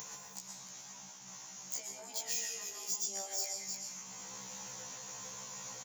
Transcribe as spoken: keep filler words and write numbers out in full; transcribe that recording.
Ты хочешь мне сделать?